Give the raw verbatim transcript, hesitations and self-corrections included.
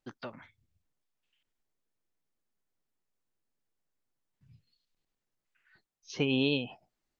Listo. Sí,